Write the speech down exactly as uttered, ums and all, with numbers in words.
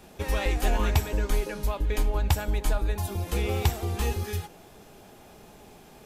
Right, and I make me the rhythm popping one time, it's having to play.